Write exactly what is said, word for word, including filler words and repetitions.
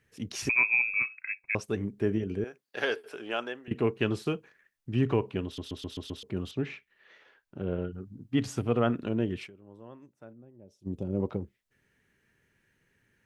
İkisi aslında Hint'te değildi. Evet, dünyanın en büyük okyanusu Büyük Okyanus okyanusmuş. Ee, bir sıfır ben öne geçiyorum. O zaman senden gelsin bir tane bakalım.